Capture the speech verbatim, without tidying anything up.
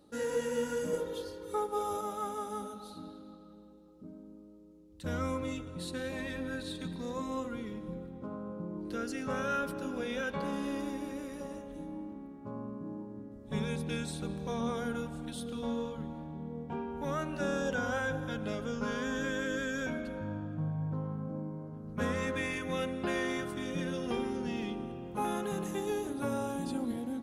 Tell me, save us your glory. Does he laugh the way I did? Is this a part of your story? One that I had never lived. Maybe one day you feel lonely, and in his eyes you'll get a